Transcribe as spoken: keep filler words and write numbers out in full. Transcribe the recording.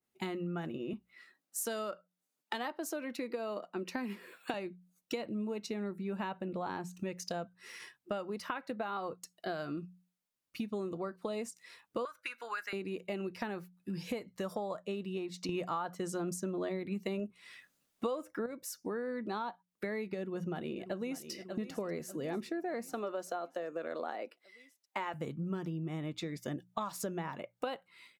and money. So an episode or two ago, I'm trying to I getting which interview happened last mixed up, but we talked about um, people in the workplace, both people with A D H D, and we kind of hit the whole A D H D autism similarity thing. Both groups were not very good with money, at least money, notoriously. At least, I'm sure there are some of us out there that are like avid money managers and awesome at it, but